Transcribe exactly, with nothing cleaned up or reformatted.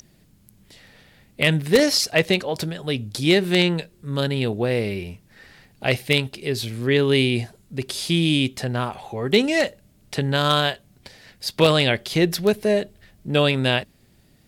And this, I think, ultimately giving money away, I think, is really the key to not hoarding it, to not spoiling our kids with it, knowing that